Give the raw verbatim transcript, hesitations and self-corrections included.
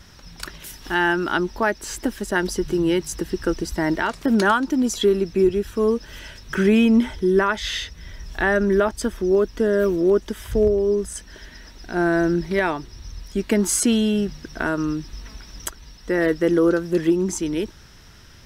Um, I'm quite stiff as I'm sitting here. It's difficult to stand up. The mountain is really beautiful, green, lush, um, lots of water, waterfalls. Um, yeah, you can see um, the, the Lord of the Rings in it.